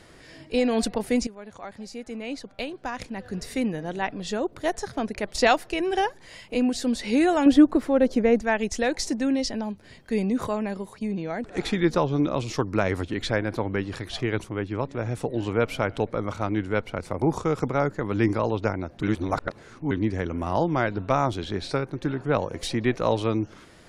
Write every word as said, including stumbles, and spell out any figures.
in onze provincie worden georganiseerd ineens op één pagina kunt vinden. Dat lijkt me zo prettig, want ik heb zelf kinderen. En je moet soms heel lang zoeken voordat je weet waar iets leuks te doen is. En dan kun je nu gewoon naar ROG Junior. Ik zie dit als een, als een soort blijvertje. Ik zei net al een beetje gekscherend van weet je wat, we heffen onze website op en we gaan nu de website van ROG uh, gebruiken. We linken alles daar naartoe. Niet helemaal, maar de basis is er natuurlijk wel. Ik zie dit als een...